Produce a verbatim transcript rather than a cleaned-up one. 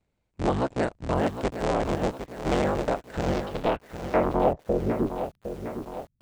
ꯃꯍꯥꯛꯅ ꯚꯥꯔꯠꯀꯤ ꯄꯨꯋꯥꯔꯤꯒꯤ ꯃꯌꯥꯝꯗ ꯈꯪꯍꯟꯈꯤꯕ ꯄꯥꯎꯖꯦꯜꯁꯤꯡ ꯑꯗꯨ